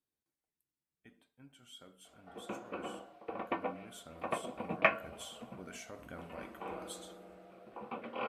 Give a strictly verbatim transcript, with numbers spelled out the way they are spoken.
It intercepts and destroys incoming missiles and rockets with a shotgun-like blast.